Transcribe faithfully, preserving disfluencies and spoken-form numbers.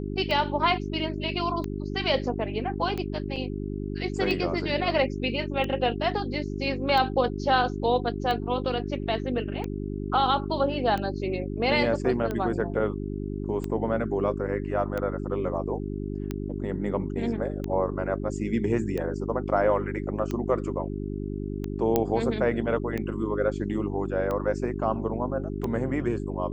ठीक है, आप वहाँ एक्सपीरियंस लेके और उस, उससे भी अच्छा करिए ना, कोई दिक्कत नहीं है। तो इस सही तरीके कहा, से जो सही है ना, कहा। अगर एक्सपीरियंस मैटर करता है तो जिस चीज में आपको अच्छा स्कोप, अच्छा ग्रोथ और अच्छे पैसे मिल रहे हैं, आ, आपको वही जाना चाहिए, मेरा नहीं, ऐसा ऐसे ही मैं पर्सनल भी कोई मानना है। सेक्टर, दोस्तों को मैंने बोला तो है कि यार मेरा रेफरल लगा दो अपनी अपनी कंपनीज हम्म में, और मैंने अपना सीवी भेज दिया है, वैसे तो मैं ट्राई ऑलरेडी करना शुरू कर चुका हूँ। तो हो हम्म सकता है कि हम्म मेरा कोई इंटरव्यू वगैरह शेड्यूल हो जाए, और वैसे एक काम करूंगा मैं ना, तुम्हें भी भेज दूंगा।